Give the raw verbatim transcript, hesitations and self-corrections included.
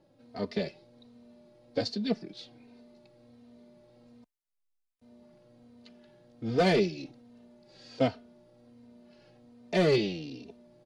Okay, that's the difference. They, th, a,